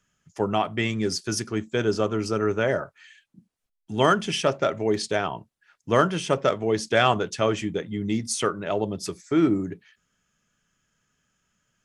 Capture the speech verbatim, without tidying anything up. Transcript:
for not being as physically fit as others that are there. Learn to shut that voice down. Learn to shut that voice down that tells you that you need certain elements of food